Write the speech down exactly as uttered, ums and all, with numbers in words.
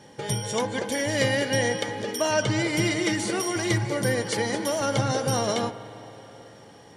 શોખ ઠેરે બાદી સવળી પડે છે મારા રામ